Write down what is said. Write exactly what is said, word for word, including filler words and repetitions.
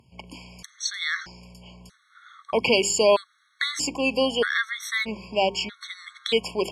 So yeah. Okay, so basically those are everything that you can get with